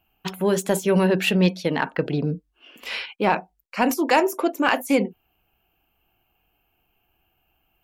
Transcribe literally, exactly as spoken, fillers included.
Wo ist das junge, hübsche Mädchen abgeblieben? Ja, kannst du ganz kurz mal erzählen,